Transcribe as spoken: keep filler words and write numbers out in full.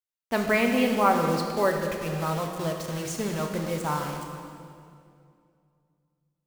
Some brandy and water was poured between Ronald's lips, and he soon opened his eyes.